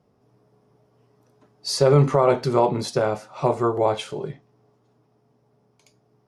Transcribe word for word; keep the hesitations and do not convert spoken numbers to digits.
Seven product development staff hover watchfully.